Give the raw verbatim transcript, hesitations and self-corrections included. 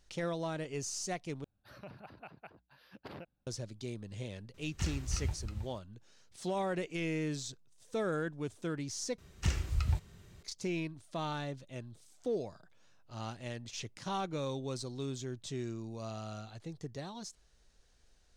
Carolina is second. Does have a game in hand, eighteen six and one. Florida is third with thirty-six, sixteen five and four. Uh, and Chicago was a loser to, uh, I think, to Dallas.